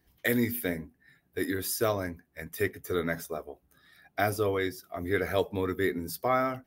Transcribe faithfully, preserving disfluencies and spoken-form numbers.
anything that you're selling and take it to the next level. As always, I'm here to help motivate and inspire.